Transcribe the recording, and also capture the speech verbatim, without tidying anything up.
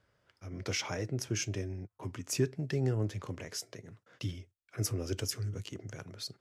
ähm, unterscheiden zwischen den komplizierten Dingen und den komplexen Dingen, die an so einer Situation übergeben werden müssen.